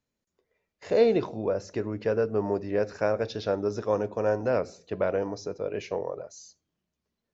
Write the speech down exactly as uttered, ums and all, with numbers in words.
خیلی خوب است که رویکردت به مدیریت خلق چشماندازی قانع کننده است که برای ما ستاره شمال است.